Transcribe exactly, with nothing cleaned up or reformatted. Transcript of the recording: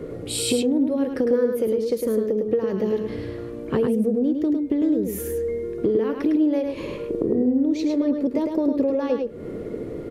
Și nu doar că n-a înțeles ce s-a întâmplat, dar a izbucnit în plâns. Lacrimile nu și le mai putea controla.